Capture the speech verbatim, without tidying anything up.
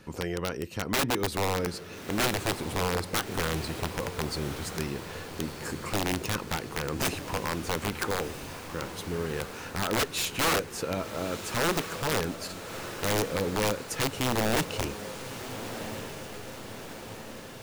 thing about your cat. Maybe it was one of those, I really thought it was one of those backgrounds you can put up on Zoom, just the, the clean cat background that you put onto every call, perhaps Maria. Uh, Rich Stewart uh, uh, told a client they uh, were taking the mickey